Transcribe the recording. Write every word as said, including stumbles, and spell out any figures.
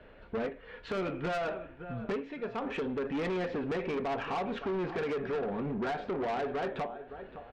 right? So the basic assumption that the N E S is making about how the screen is going to get drawn, raster-wise, right, top,